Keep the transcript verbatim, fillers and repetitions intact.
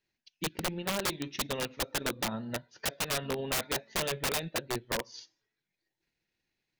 I criminali gli uccidono il fratello Dan, scatenando una reazione violenta di Ross.